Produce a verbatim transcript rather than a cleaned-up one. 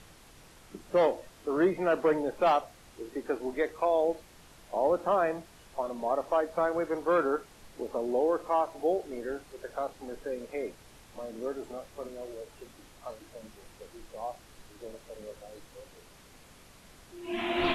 So the reason I bring this up is because we'll get calls all the time on a modified sine wave inverter with a lower cost voltmeter with the customer saying, hey, my inverter's not putting out what it should be, one hundred twenty volts, but we thought it was only putting out ninety volts.